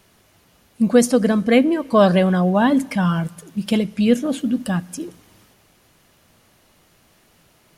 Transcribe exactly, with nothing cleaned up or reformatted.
In questo Gran Premio corre una wild card, Michele Pirro su Ducati.